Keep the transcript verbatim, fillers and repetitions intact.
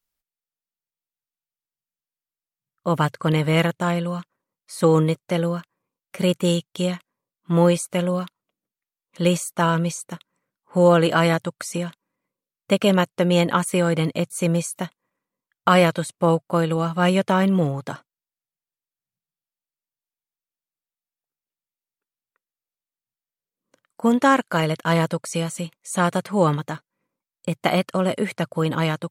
Ovatko ne vertailua, suunnittelua, kritiikkiä, muistelua, listaamista, huoliajatuksia, tekemättömien asioiden etsimistä, ajatuspoukkoilua vai jotain muuta? Kun tarkkailet ajatuksiasi, saatat huomata, että et ole yhtä kuin ajatukset.